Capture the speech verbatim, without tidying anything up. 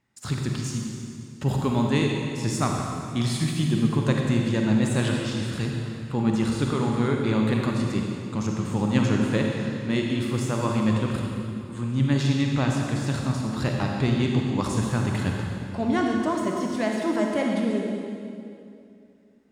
StrictKissy. Pour commander, c'est simple. Il suffit de me contacter via ma messagerie chiffrée pour me dire ce que l'on veut et en quelle quantité. Quand je peux fournir, je le fais, mais il faut savoir y mettre le prix. Vous n'imaginez pas ce que certains sont prêts à payer pour pouvoir se faire des crêpes. Combien de temps cette situation va-t-elle durer ?